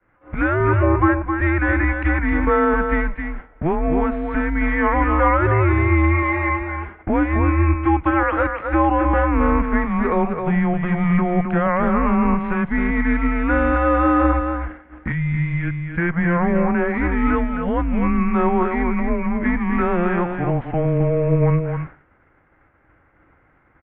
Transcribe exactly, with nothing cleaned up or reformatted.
لا مبدل لكلماته وهو السميع العليم وإن تطع أكثر من في الأرض يضلوك عن سبيل الله إن يتبعون إلا الظن وإن هم إلا يخرصون